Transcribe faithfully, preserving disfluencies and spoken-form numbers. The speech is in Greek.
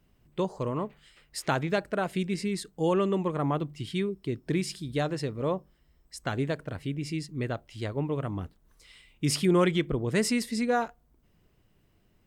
το χρόνο στα δίδακτρα φοιτησης όλων των προγραμμάτων πτυχίου και τρεις χιλιάδες ευρώ στα δίδακτρα φοιτησης μεταπτυχιακών προγραμμάτων. Ισχύουν όροι και προϋποθέσεις φυσικά.